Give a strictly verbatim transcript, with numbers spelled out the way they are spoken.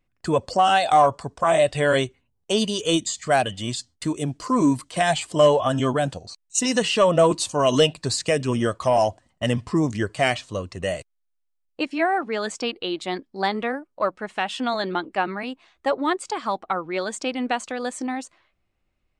to apply our proprietary eighty-eight strategies to improve cash flow on your rentals. See the show notes for a link to schedule your call and improve your cash flow today. If you're a real estate agent, lender, or professional in Montgomery that wants to help our real estate investor listeners,